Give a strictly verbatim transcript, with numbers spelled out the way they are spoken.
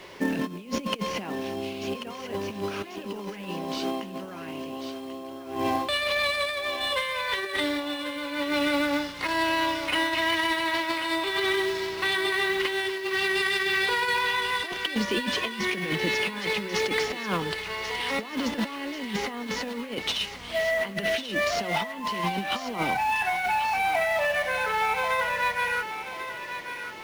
of music itself in all its incredible range and variety. What gives each instrument its characteristic sound? Why does the violin sound so rich and the flute so haunting and hollow?